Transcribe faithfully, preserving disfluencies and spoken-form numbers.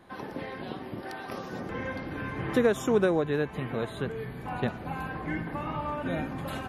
这个竖的我觉得挺合适，这样。对。